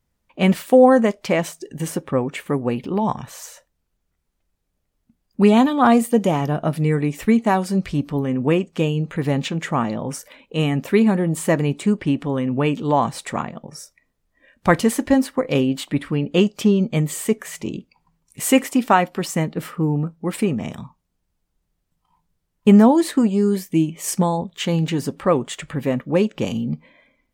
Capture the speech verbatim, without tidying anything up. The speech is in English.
and four that test this approach for weight loss. We analyzed the data of nearly three thousand people in weight gain prevention trials and three hundred seventy-two people in weight loss trials. Participants were aged between eighteen and sixty, sixty-five percent of whom were female. In those who used the small changes approach to prevent weight gain,